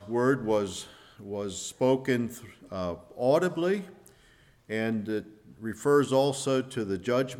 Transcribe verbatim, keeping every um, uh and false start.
Word was was spoken uh, audibly, and it refers also to the judgment